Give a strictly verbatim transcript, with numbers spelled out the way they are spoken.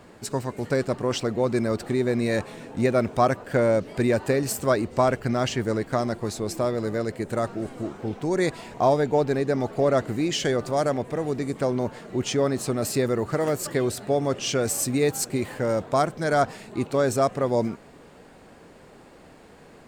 fakulteta prošle godine otkriven je jedan park prijateljstva i park naših velikana koji su ostavili veliki trag u kulturi, a ove godine idemo korak više i otvaramo prvu digitalnu učionicu na sjeveru Hrvatske uz pomoć svjetskih partnera i to je zapravo